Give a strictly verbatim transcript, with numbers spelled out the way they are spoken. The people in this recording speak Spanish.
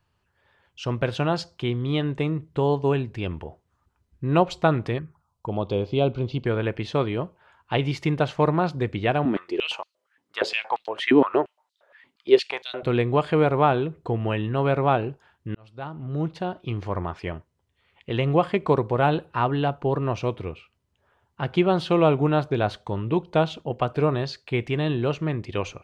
Son personas que mienten todo el tiempo. No obstante, como te decía al principio del episodio, hay distintas formas de pillar a un mentiroso, ya sea compulsivo o no. Y es que tanto el lenguaje verbal como el no verbal nos da mucha información. El lenguaje corporal habla por nosotros. Aquí van solo algunas de las conductas o patrones que tienen los mentirosos.